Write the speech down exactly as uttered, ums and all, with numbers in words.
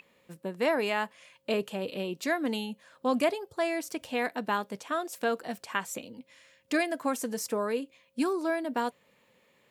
of Bavaria, aka Germany, while getting players to care about the townsfolk of Tassing. During the course of the story, you'll learn about